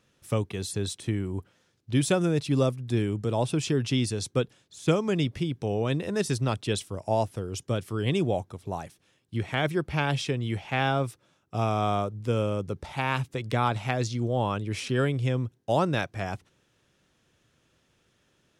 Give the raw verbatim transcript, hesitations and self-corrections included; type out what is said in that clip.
focus is to do something that you love to do, but also share Jesus. But so many people, and, and this is not just for authors, but for any walk of life, you have your passion, you have uh, the the path that God has you on, you're sharing Him on that path.